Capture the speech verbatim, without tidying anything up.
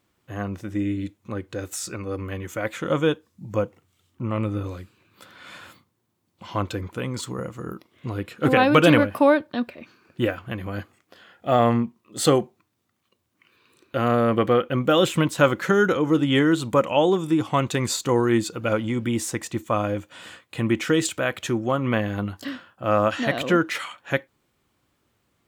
and the like deaths in the manufacture of it, but none of the like haunting things were ever like okay. Why would but you anyway, record? Okay. Yeah. Anyway, um, so. Uh, but, but embellishments have occurred over the years, but all of the haunting stories about U B sixty-five can be traced back to one man, uh, no. Hector Ch- Hec-